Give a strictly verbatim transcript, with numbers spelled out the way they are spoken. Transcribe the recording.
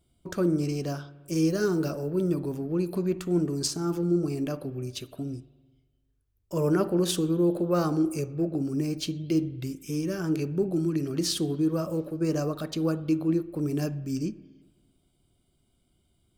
Tonyerera era nga obunnyogovu buli ku bitundu nsanvu mu mwenda ku buli kikumi. Olunaku lusuubirwa okubaamu ebbugumu n'ekiddedde era ng'ebbugumu lino lisuubirwa okubeera wakati wa diguli kkumi na bbiri